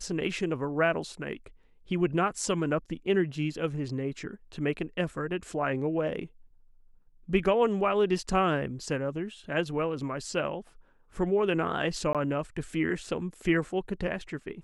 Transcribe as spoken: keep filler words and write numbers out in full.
fascination of a rattlesnake, he would not summon up the energies of his nature to make an effort at flying away. "Begone while it is time," said others, as well as myself, for more than I saw enough to fear some fearful catastrophe.